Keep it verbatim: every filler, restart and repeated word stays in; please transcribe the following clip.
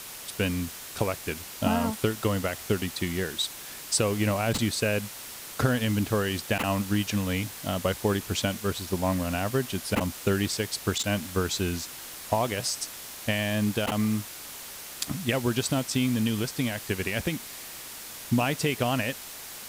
It's been collected, wow. uh, thir- going back thirty-two years. So, you know, as you said, current inventory is down regionally uh, by forty percent versus the long run average. It's down thirty-six percent versus August. And um, yeah, we're just not seeing the new listing activity. I think my take on it